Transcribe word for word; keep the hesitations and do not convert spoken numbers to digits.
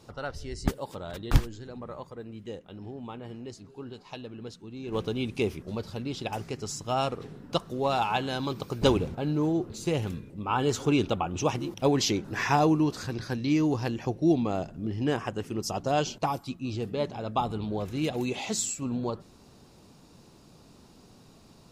أطراف سياسية أخرى اللي نوجه لها مرة أخرى النداء أنهم هم معناها الناس الكل تتحلى بالمسؤولية الوطنية الكافية وما تخليش العركات الصغار تقوى على منطقة الدولة، أنه تساهم مع ناس آخرين طبعا مش وحدي. أول شيء نحاولوا نخليوا هالحكومة من هنا حتى ألفين وتسعة عشر تعطي إجابات على بعض المواضيع ويحسوا المواطنين